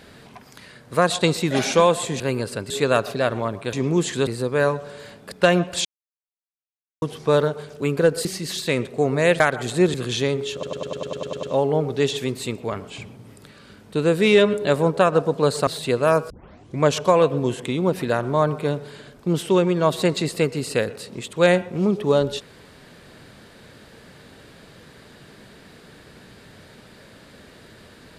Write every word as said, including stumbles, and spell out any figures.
Vários têm sido os sócios da Rainha Santa Sociedade Filarmónica e Músicos da Isabel que têm prestado para o engrandecimento existente com meros cargos de regentes ao longo destes vinte e cinco anos. Todavia, a vontade da população da sociedade, uma escola de música e uma filarmónica, começou em mil novecentos e setenta e sete, isto é, muito antes.